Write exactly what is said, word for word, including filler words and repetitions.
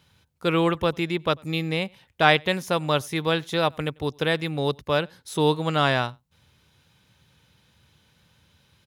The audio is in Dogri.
करोड़पती दी पत्नी ने टाइटन सबमर्सिबल च अपने पुत्तरै दी मौती पर सोग मनाया।